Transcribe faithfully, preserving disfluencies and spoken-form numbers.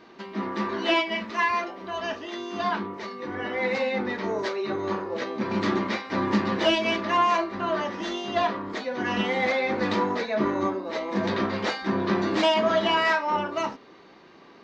Y en el canto decía, lloraré, me voy a volver. Y en el canto decía, lloraré, me voy a volver. Me voy a